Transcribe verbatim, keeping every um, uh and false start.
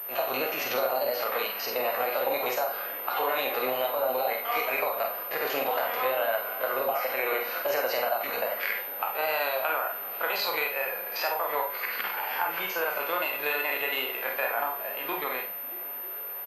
Infatti divertirsi a giocare a padel poi si viene a una vittoria come questa a coronamento di una quadrangolare che ricorda tre persone importanti per, per il basket, credo che la serata sia andata più che bene. Ah, eh, allora, premesso che eh, siamo proprio all'inizio della stagione e bisogna tenere i piedi per terra, no? È indubbio che